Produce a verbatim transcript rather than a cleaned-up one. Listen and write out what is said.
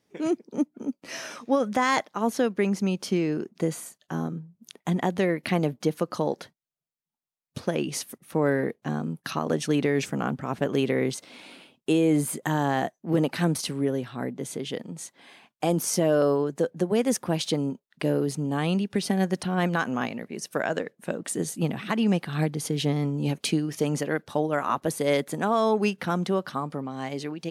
Well, that also brings me to this, um, another kind of difficult place for, for um, college leaders, for nonprofit leaders, is uh, when it comes to really hard decisions. And so the the way this question goes ninety percent of the time, not in my interviews, for other folks, is, you know, how do you make a hard decision? You have two things that are polar opposites, and oh, we come to a compromise, or we take